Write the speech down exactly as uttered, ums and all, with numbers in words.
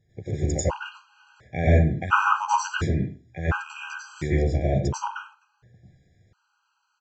and feels bad.